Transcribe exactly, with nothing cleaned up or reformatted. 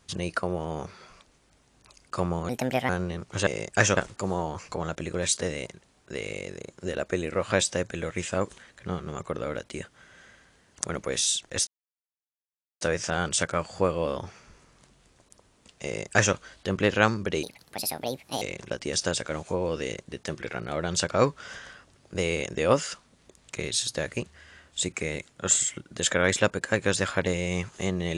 y como... Como... El temple o sea, eso, como, como la película este de... De, de, de la pelirroja esta de pelo rizado, que no, no me acuerdo ahora, tío. Bueno, pues esta vez han sacado juego... Eh, ah, eso, Temple Run Brave. Pues eso, Brave. Eh. Eh, la tía está a sacar un juego de, de Temple Run. Ahora han sacado de, de Oz, que es este de aquí. Así que os descargáis la A P K que os dejaré en el